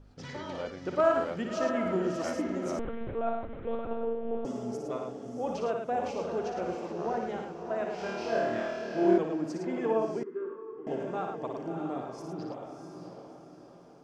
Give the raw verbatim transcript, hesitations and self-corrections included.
Тепер від чарівної заступниці міністра. Отже, перша точка реформування – перше червня, коли на вулиці Києва вийде головна патрульна служба.